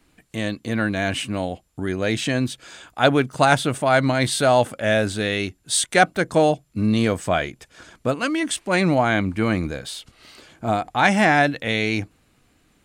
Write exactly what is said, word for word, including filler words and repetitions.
in international relations. I would classify myself as a skeptical neophyte. But let me explain why I'm doing this. Uh, I had a